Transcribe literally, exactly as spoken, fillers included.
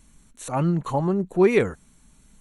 It's uncommon queer.